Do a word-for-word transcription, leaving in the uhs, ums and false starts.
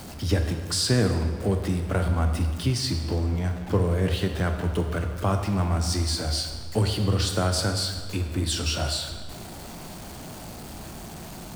γιατί ξέρουν ότι η πραγματική συμπόνια προέρχεται από το περπάτημα μαζί σας, όχι μπροστά σας ή πίσω σας.